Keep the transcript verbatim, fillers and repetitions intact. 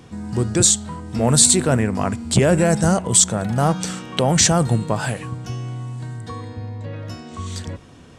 Buddhist monastery का निर्माण किया गया था, उसका नाम तोंगशा गुम्पा है।